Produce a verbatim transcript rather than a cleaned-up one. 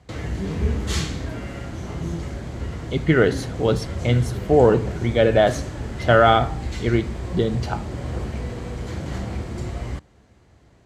Epirus was henceforth regarded as "terra irredenta".